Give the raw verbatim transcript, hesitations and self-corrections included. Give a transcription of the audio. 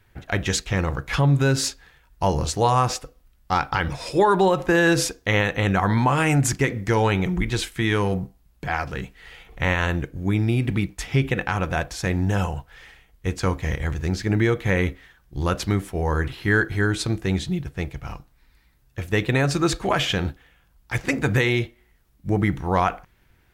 I just can't overcome this. All is lost. I, I'm horrible at this. And, and our minds get going and we just feel badly. And we need to be taken out of that to say, no, it's okay. Everything's going to be okay. Let's move forward. Here, here are some things you need to think about. If they can answer this question, I think that they will be brought